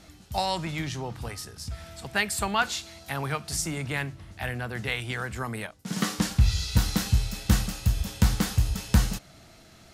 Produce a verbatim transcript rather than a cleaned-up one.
all the usual places. So thanks so much, and we hope to see you again at another day here at Drumeo.